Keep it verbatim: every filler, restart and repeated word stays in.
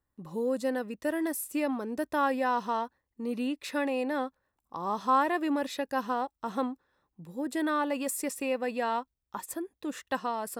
भोजनवितरणस्य मन्दतायाः निरीक्षणेन आहारविमर्शकः अहं भोजनालयस्य सेवया असन्तुष्टः आसम्।